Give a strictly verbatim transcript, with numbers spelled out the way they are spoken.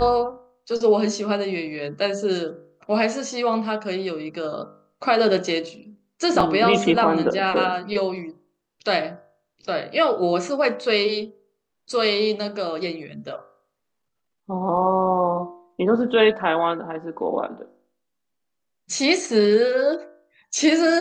就是我很喜欢的演员，但是我还是希望他可以有一个快乐的结局，至少不嗯，要是你喜让人欢的，对，家忧郁。对对，因为我是会追追那个演员的。哦，你都是追台湾的还是国外的？其实其实